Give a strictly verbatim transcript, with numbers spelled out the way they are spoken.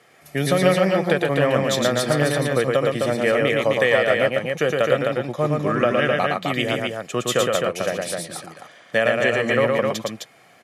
윤석열 한국 대통령은 지난 삼 일 선포했던 비상계엄이 거대 야당의 폭주에 따른 북한 논란을 막기 위한 조치였다고 주장했습니다. 내란죄 혐의로 검찰